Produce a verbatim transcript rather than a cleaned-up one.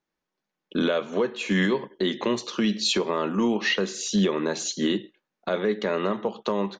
La voiture est construite sur un lourd châssis en acier avec un importante